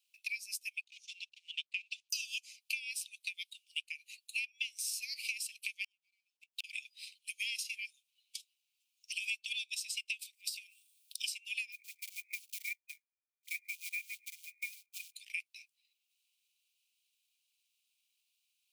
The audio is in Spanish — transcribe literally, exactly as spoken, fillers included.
tras este micrófono comunicando y qué es lo que va a comunicar, qué mensaje es el que va a llevar al auditorio. Le voy a decir algo, el auditorio necesita información y si no le dan de la forma correcta, recibirá la información incorrecta.